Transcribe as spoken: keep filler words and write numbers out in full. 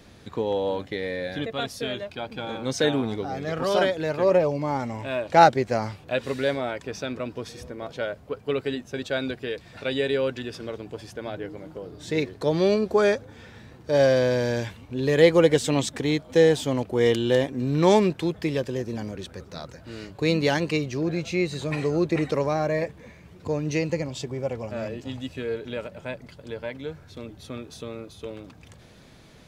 Che ti pare il caca... Non sei l'unico. Ah, l'errore l'errore è umano, eh, capita. È il problema che sembra un po' sistematico, cioè quello che gli sta dicendo è che tra ieri e oggi gli è sembrato un po' sistematica come cosa. Sì, quindi... comunque eh, le regole che sono scritte sono quelle, non tutti gli atleti le hanno rispettate, mm. quindi anche i giudici si sono dovuti ritrovare con gente che non seguiva il regolamento. Eh, il dit che le, le regole sono... sono, sono, sono...